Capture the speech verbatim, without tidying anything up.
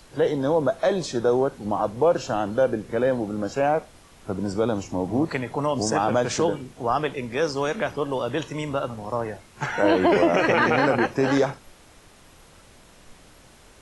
تلاقي ان هو ما قالش دوت وما عبرش عن ده بالكلام وبالمشاعر، فبالنسبه لها مش موجود. ممكن يكون هو مسافر في شغل وعامل انجاز وهو يرجع تقول له قابلت مين بقى من ورايا. ايوه هنا بيبتدي